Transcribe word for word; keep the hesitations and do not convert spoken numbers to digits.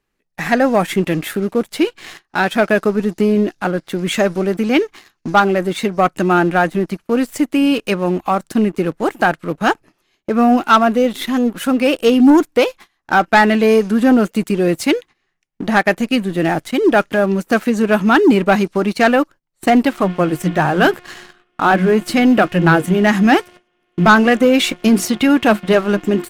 Hello Washington শুরু করছি। সরকার কবিরুদ্দিন আলোচ্য বিষয় বলে দিলেন বাংলাদেশের বর্তমান রাজনৈতিক পরিস্থিতি এবং অর্থনীতির উপর তার প্রভাব। এবং আমাদের সঙ্গে এই মুহূর্তে প্যানেলে দুজন অতিথি রয়েছেন, ঢাকা থেকে দুজনে আছেন। ডক্টর মুস্তাফিজুর রহমান, নির্বাহী পরিচালক, সেন্টার ফর পলিসি ডায়ালগ, আর রয়েছেন doctor Naznin Ahmed, Bangladesh institute of development